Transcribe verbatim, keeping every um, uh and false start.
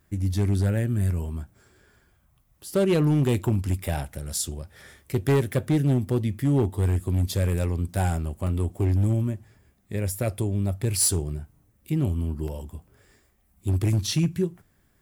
e di Gerusalemme e Roma. Storia lunga e complicata la sua, che per capirne un po' di più occorre cominciare da lontano, quando quel nome era stato una persona e non un luogo. In principio